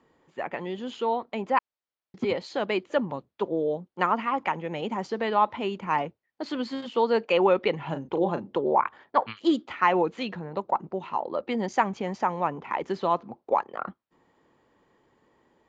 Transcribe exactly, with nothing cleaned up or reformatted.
啊，感觉就是说，哎，在世界设备这么多，然后它感觉每一台设备都要配一台，那是不是说这个给我变很多很多啊？那嗯。一台我自己可能都管不好了，变成上千上万台，这时候要怎么管啊？